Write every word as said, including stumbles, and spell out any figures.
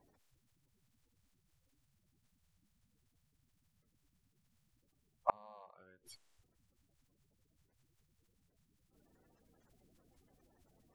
Aa, evet.